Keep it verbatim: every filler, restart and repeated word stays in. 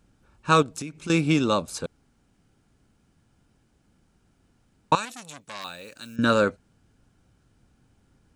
How deeply he loves her. Why did you buy another